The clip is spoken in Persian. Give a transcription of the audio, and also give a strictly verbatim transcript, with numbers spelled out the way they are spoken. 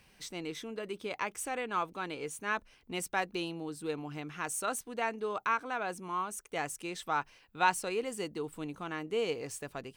نشون داده که اکثر ناوگان اسنپ نسبت به این موضوع مهم حساس بودند و اغلب از ماسک، دستکش و وسایل ضد عفونی کننده استفاده